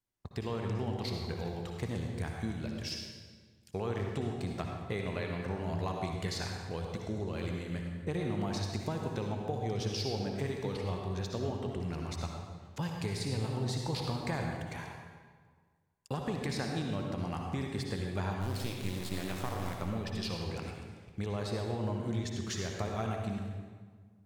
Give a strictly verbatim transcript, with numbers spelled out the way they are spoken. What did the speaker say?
Matti Loirin luontosuhde ollut kenellekään yllätys. Loirin tulkinta Eino Leinon runoon Lapin kesä loitti kuuloelimiimme erinomaisesti vaikutelman pohjoisen Suomen erikoislaatuisesta luontotunnelmasta, vaikkei siellä olisi koskaan käynytkään. Lapin kesän innoittamana pirkistelin vähän musiikillisia ja harmaita muistisolujani, millaisia luonnon ylistyksiä tai ainakin